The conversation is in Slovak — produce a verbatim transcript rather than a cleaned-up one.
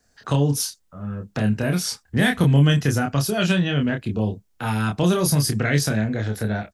Colts uh, Panthers v nejakom momente zápasu, ja že neviem, aký bol. A pozrel som si Brycea Younga, že teda